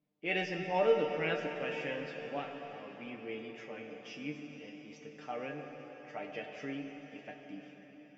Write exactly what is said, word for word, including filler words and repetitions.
It is important to press the questions, what are we really trying to achieve, and is the current trajectory effective?